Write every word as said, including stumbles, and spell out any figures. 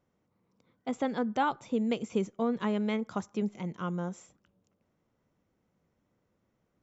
as an adult he makes his own Iron Man costumes and armours